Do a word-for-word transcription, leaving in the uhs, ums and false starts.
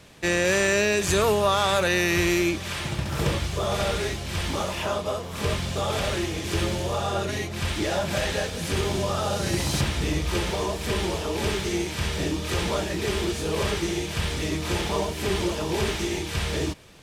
جواري خطاري مرحبا خطاري جواري يا هلا بزواري فيكم وفي وعودي انتم اهلي وزودي فيكم وفي وعودي